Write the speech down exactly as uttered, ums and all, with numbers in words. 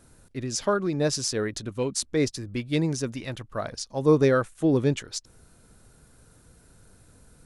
It is hardly necessary to devote space to the beginnings of the enterprise, although they are full of interest.